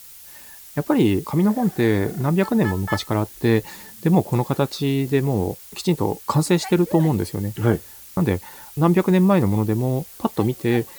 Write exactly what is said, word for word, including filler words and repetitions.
やっぱり紙の本って何百年も昔からあって、で、もうこの形でもうきちんと完成してると思うんですよね。はい。なんで、何百年前のものでもパッと見て